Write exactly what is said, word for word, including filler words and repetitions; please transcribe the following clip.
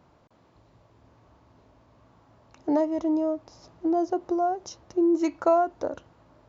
она вернется она заплачет индикатор